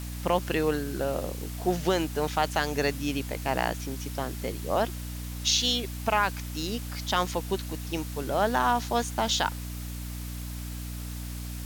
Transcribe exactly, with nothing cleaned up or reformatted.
propriul uh, cuvânt în fața îngrădirii pe care a simțit-o anterior și, practic, ce am făcut cu timpul ăla a fost așa.